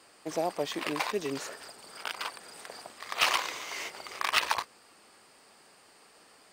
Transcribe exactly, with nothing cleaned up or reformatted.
Out by shooting these pigeons.